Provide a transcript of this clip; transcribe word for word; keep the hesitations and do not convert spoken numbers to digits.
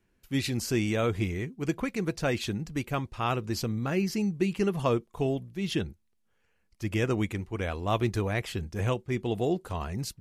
Vision C E O here with a quick invitation to become part of this amazing beacon of hope called Vision. Together we can put our love into action to help people of all kinds